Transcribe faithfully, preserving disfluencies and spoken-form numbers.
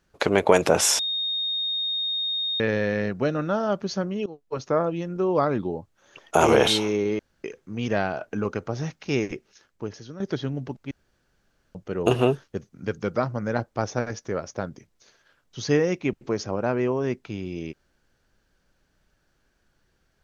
¿Qué me cuentas? Eh, bueno, nada, pues amigo, estaba viendo algo. A ver, Eh, Mira, lo que pasa es que, pues es una situación un poquito, pero ujú, de, de- de todas maneras pasa este bastante. Sucede que, pues ahora veo de que